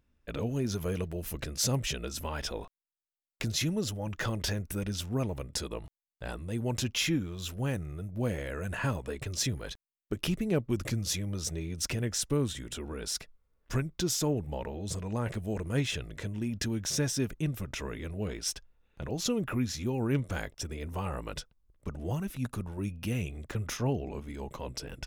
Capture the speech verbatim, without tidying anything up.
and always available for consumption is vital. Consumers want content that is relevant to them, and they want to choose when and where and how they consume it. But keeping up with consumers' needs can expose you to risk. Print-to-sold models and a lack of automation can lead to excessive inventory and waste, and also increase your impact to the environment. But what if you could regain control over your content?